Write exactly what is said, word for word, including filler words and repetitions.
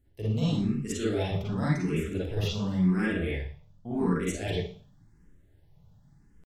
The name is derived directly from the personal name Radomir, or its adjective.